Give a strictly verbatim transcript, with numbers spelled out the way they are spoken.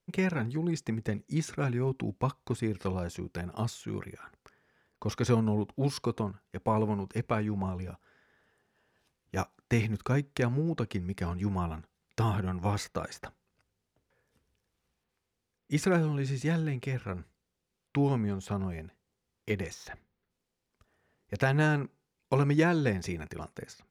kerran julisti, miten Israel joutuu pakkosiirtolaisuuteen Assyriaan, koska se on ollut uskoton ja palvonut epäjumalia ja tehnyt kaikkea muutakin, mikä on Jumalan tahdon vastaista. Israel oli siis jälleen kerran tuomion sanojen edessä. Ja tänään olemme jälleen siinä tilanteessa.